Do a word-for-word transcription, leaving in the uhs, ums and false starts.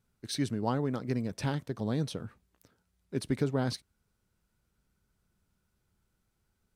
excuse me, why are we not getting a tactical answer? It's because we're asking